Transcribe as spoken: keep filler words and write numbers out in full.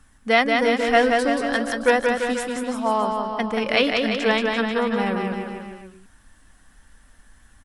Then they fell to and spread a feast in the hall, and they ate and drank and were merry.